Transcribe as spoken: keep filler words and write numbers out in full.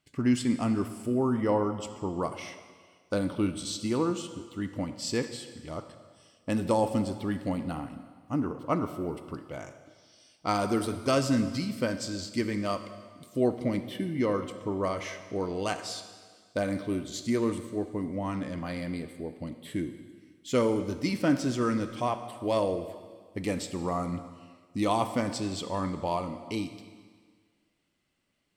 producing under four yards per rush. That includes the Steelers at three point six, yuck, and the Dolphins at three point nine. Under, under four is pretty bad. Uh, there's a dozen defenses giving up four point two yards per rush or less. That includes the Steelers at four point one and Miami at four point two. So the defenses are in the top twelve against the run. The offenses are in the bottom eight